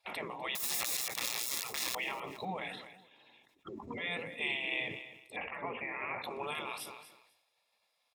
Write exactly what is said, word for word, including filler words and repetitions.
que me voy, voy a Vancouver. Vancouver, eh, es una de las